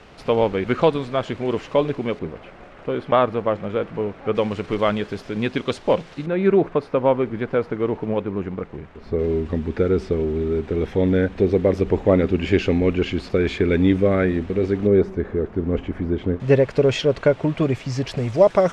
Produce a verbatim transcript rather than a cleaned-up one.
stołowej, wychodząc z naszych murów szkolnych, umiał pływać. To jest bardzo ważna rzecz, bo wiadomo, że pływanie to jest nie tylko sport. No i ruch podstawowy, gdzie teraz tego ruchu młodym ludziom brakuje. Są komputery, są telefony. To za bardzo pochłania tu dzisiejszą młodzież i staje się leniwa i rezygnuje z tych aktywności fizycznych. Dyrektor Ośrodka Kultury Fizycznej w Łapach